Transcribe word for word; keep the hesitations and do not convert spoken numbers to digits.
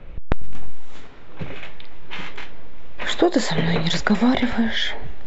что ты со мной не разговариваешь